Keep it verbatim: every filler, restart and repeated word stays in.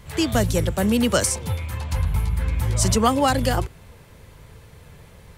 di bagian depan minibus. Sejumlah warga